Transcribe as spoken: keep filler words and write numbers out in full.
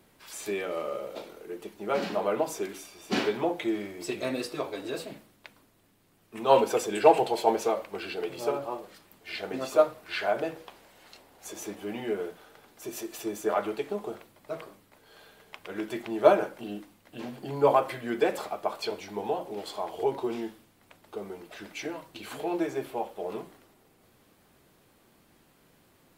C'est euh, le Teknival, normalement, c'est l'événement qui est... C'est M S T Organisation. Non, mais ça, c'est les gens qui ont transformé ça. Moi, j'ai jamais dit ça. J'ai jamais dit ça. Jamais. C'est devenu... Euh, c'est Radio Techno, quoi. D'accord. Le Teknival, il, il, il n'aura plus lieu d'être à partir du moment où on sera reconnu comme une culture qui feront des efforts pour nous